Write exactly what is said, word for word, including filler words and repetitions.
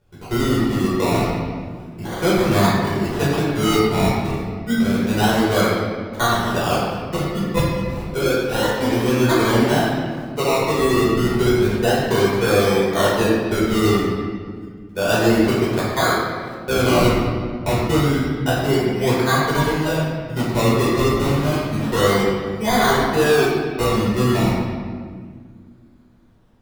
Yeah, dude.